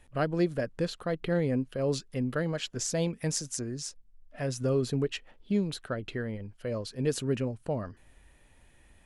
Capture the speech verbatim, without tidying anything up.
But I believe that this criterion fails in very much the same instances as those in which Hume's criterion fails in its original form.